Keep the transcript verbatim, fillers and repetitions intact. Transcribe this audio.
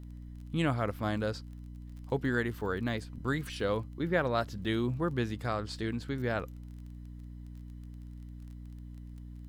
You know how to find us. Hope you're ready for a nice, brief show. We've got a lot to do. We're busy college students. We've got